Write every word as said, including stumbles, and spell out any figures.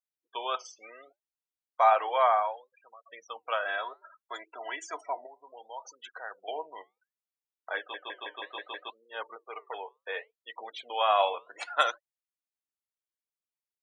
tô assim, parou a aula, chamou a atenção pra ela, ou então esse é o famoso monóxido de carbono? Aí tô, tô, tô, tô, tô, tô, tô, minha professora falou, é, e continua a aula, tá ligado?